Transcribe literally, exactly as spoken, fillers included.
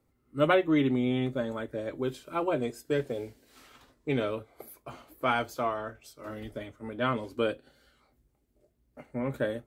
Nobody greeted me or anything like that, which I wasn't expecting, you know, five stars or anything from McDonald's, but okay.